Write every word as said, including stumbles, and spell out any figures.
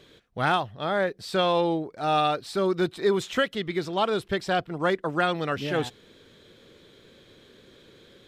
Wow. All right. So, uh, so the, it was tricky because a lot of those picks happened right around when our yeah. show